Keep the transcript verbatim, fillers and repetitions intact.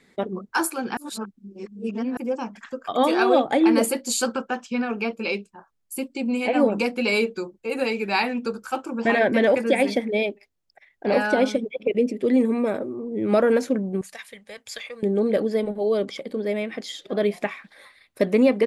اصلا انا بيجيلنا فيديوهات على التيك توك كتير قوي، اه انا ايوه. سبت الشنطه بتاعتي هنا ورجعت لقيتها، سبت ابني هنا ايوه ورجعت لقيته. ايه ده يا جدعان، انتوا بتخاطروا ما بالحاجات انا ما بتاعتي انا كده اختي ازاي؟ عايشه هناك. انا اختي عايشه آه. هناك يا بنتي، بتقولي ان هم مره نسوا المفتاح في الباب، صحيوا من النوم لقوه زي ما هو بشقتهم زي ما هي، محدش قدر يفتحها. فالدنيا بجد